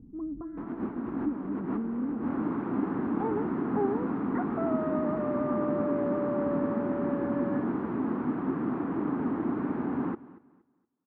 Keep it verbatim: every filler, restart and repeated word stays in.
มึงบ้า